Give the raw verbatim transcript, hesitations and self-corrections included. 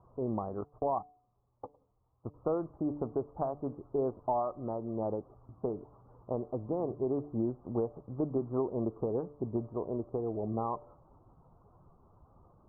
a miter slot. The third piece of this package is our magnetic base. And again, it is used with the digital indicator. The digital indicator will mount